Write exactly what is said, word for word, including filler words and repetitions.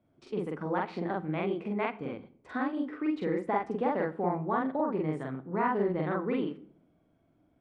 is a collection of many connected, tiny creatures that together form one organism rather than a reef.